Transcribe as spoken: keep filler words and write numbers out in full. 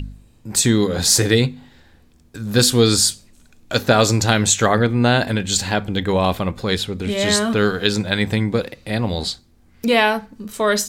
to a city. This was a thousand times stronger than that, and it just happened to go off on a place where there's yeah. just there isn't anything but animals. Yeah, forest